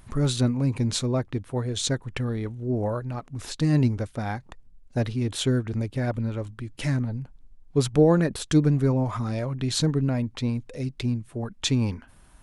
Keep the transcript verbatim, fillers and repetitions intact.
President Lincoln selected for his Secretary of War, notwithstanding the fact that he had served in the cabinet of Buchanan, was born at Steubenville, Ohio, December nineteenth, eighteen fourteen.